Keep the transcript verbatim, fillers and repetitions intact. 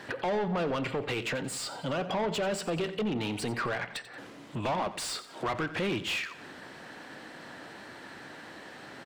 all of my wonderful patrons, and I apologize if I get any names incorrect. Vobs, Robert Page,